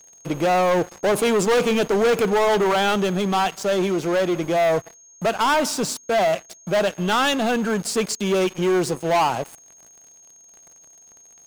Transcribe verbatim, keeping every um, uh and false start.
to go. Or if he was looking at the wicked world around him, he might say he was ready to go. But I suspect that at nine hundred sixty-eight years of life,